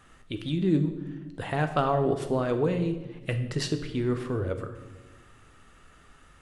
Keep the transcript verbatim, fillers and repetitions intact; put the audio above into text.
If you do, the half hour will fly away and disappear forever.